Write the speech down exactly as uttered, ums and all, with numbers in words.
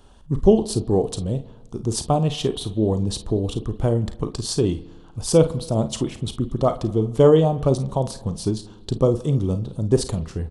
Reports are brought to me that the Spanish ships of war in this port are preparing to put to sea, a circumstance which must be productive of very unpleasant consequences to both England and this country.